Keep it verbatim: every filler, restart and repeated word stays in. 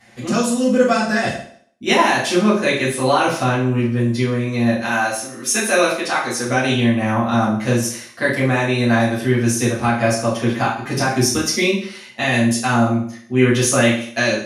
And tell us a little bit about that. Yeah, Triple Click, it's a lot of fun. We've been doing it uh, since I left Kotaku, so about a year now, because um, Kirk and Maddie and I, the three of us, did a podcast called Kotaku Split Screen, and um, we were just like... Uh,